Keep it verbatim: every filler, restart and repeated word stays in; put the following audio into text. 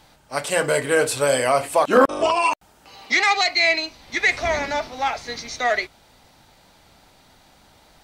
I can't make it in today. I fuck your mom. You know what, Danny? You've been calling an awful lot since you started.